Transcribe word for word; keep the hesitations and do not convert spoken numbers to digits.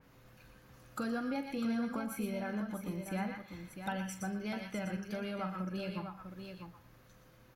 Colombia tiene un considerable potencial para expandir el territorio bajo riego.